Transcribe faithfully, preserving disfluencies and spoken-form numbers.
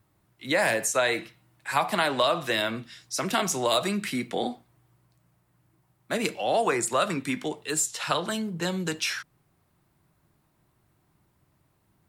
yeah, it's like, how can I love them? Sometimes loving people, maybe always loving people, is telling them the truth.